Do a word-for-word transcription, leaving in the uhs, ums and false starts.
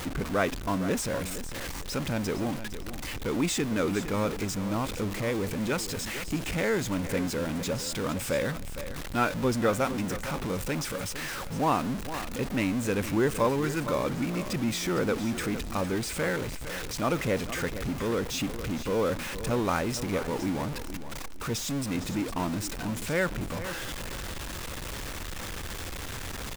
put right on this earth. Sometimes it won't. But we should know that God is not okay with injustice. He cares when things are unjust or unfair. Now, boys and girls, that means a couple of things for us. One, it means that if we're followers of God, we need to be sure that we treat others fairly. It's not okay to trick people or cheat people or tell lies to get what we want. Christians need to be honest and fair people.